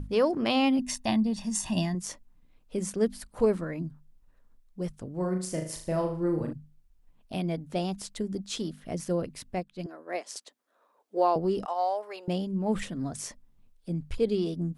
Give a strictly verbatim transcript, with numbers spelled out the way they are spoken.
The old man extended his hands, his lips quivering with the words that spelled ruin, and advanced to the chief as though expecting arrest, while we all remained motionless in pitying